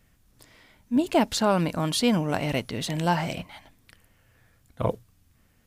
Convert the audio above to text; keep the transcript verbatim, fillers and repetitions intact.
Mikä psalmi on sinulla erityisen läheinen? No,